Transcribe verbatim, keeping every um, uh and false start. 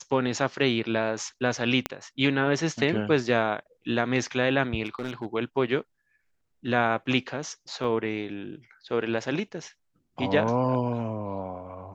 pones a freír las, las alitas. Y una vez estén, Ok. pues ya la mezcla de la miel con el jugo del pollo la aplicas sobre el, sobre las alitas y ya. Oh.